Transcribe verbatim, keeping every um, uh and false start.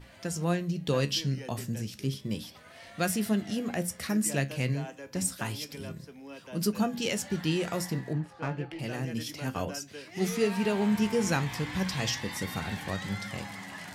Das wollen die Deutschen offensichtlich nicht. Was sie von ihm als Kanzler kennen, das reicht ihnen. Und so kommt die S P D aus dem Umfragekeller nicht heraus, wofür wiederum die gesamte Parteispitze Verantwortung trägt.